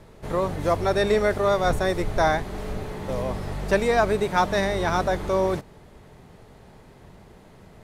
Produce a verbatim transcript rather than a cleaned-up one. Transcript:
Metro जो अपना Delhi metro है वैसा ही दिखता है। तो चलिए अभी दिखाते हैं यहाँ तक। तो